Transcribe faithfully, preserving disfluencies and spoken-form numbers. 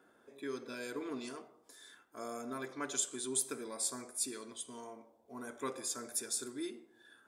Da je Rumunija nalik Mađarskoj zaustavila sankcije, odnosno ona je protiv sankcija Srbiji,